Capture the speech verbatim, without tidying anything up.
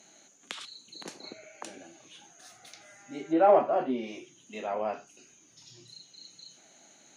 Di, dirawat, oh di dirawat.